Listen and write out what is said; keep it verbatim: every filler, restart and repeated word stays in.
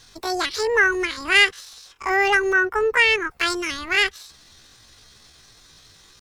แต่อยากให้มองใหม่ว่าเออลองมองกว้างๆออกไปหน่อยว่า